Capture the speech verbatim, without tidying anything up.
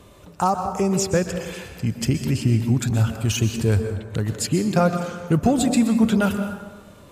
Ab ins Bett, die tägliche Gute-Nacht-Geschichte. Da gibt's jeden Tag eine positive Gute-Nacht-